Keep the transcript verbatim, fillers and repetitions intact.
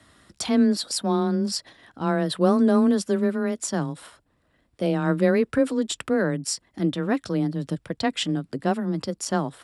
Thames swans are as well known as the river itself. They are very privileged birds and directly under the protection of the government itself.